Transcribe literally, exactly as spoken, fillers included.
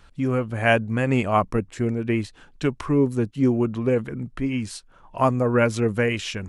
You have had many opportunities to prove that you would live in peace on the reservation.